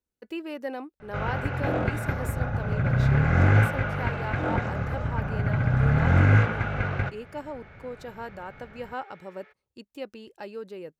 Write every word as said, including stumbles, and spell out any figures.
प्रतिवेदनं नवाधिक द्विसहस्रं तमे वर्षे जनसङ्ख्यायाः अर्धभागेन न्यूनातिन्यूनं एकः उत्कोचः दातव्यः अभवत् इत्यपि अयोजयत्।